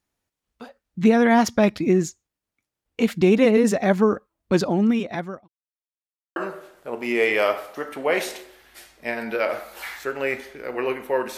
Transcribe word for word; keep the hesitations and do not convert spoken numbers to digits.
But the other aspect is, if data is ever, was only ever... That'll be a uh, drip to waste, and uh, certainly uh, we're looking forward to